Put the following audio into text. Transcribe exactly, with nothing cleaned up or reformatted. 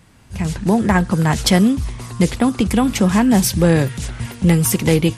ខាងត្បូងដើមកំណើតចិននៅក្នុងទីក្រុង Johannesburg និងសេចក្តីរាយ